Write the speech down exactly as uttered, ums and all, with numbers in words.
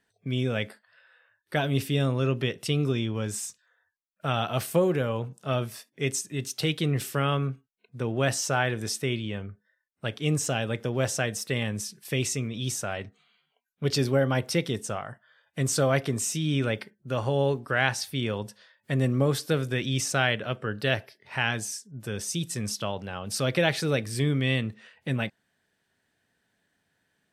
me like got me feeling a little bit tingly was uh, a photo of it's it's taken from the west side of the stadium, like inside, like the west side stands facing the east side, which is where my tickets are. And so I can see like the whole grass field, and then most of the east side upper deck has the seats installed now. And so I could actually like zoom in and like